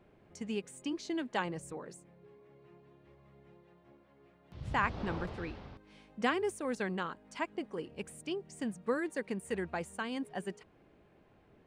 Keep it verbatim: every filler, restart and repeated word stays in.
to the extinction of dinosaurs. Fact number three. Dinosaurs are not technically extinct since birds are considered by science as a